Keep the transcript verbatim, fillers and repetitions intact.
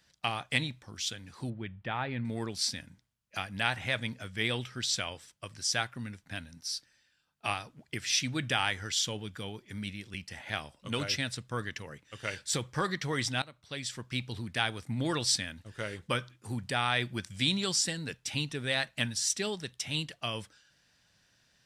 uh, any person who would die in mortal sin, uh, not having availed herself of the sacrament of penance, uh, if she would die, her soul would go immediately to hell. Okay. No chance of purgatory. Okay. So purgatory is not a place for people who die with mortal sin, okay, but who die with venial sin, the taint of that, and still the taint of